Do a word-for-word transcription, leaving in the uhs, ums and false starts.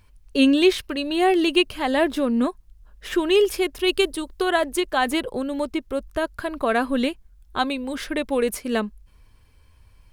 English premier লিগে খেলার জন্য সুনীল ছেত্রীকে যুক্তরাজ্যে কাজের অনুমতি প্রত্যাখ্যান করা হলে আমি মুষড়ে পড়েছিলাম।